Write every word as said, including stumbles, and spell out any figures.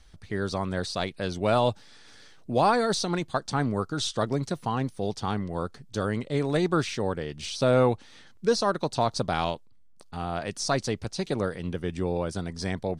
appears on their site as well. Why are so many part-time workers struggling to find full-time work during a labor shortage? So this article talks about, uh, it cites a particular individual as an example,